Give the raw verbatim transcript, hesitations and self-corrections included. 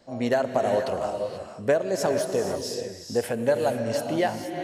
mirar para otro lado. Verles a ustedes defender la amnistía